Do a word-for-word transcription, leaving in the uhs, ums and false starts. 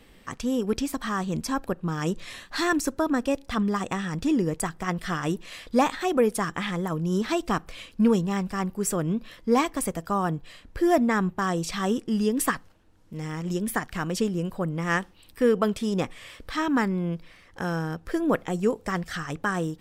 ที่วุฒิสภาเห็นชอบกฎหมายห้ามซุปเปอร์มาร์เก็ตทำลายอาหารที่เหลือจากการขายและให้บริจาคอาหารเหล่านี้ให้กับหน่วยงานการกุศลและเกษตรกรเพื่อนำไปใช้เลี้ยงสัตว์นะเลี้ยงสัตว์ค่ะไม่ใช่เลี้ยงคนนะคะคือบางทีเนี่ยถ้ามันเอ่อเพิ่งหมดอายุการขายไป